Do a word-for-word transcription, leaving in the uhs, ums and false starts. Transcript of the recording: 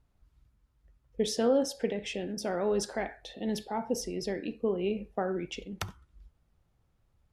Thrasyllus' predictions are always correct, and his prophecies are equally far-reaching.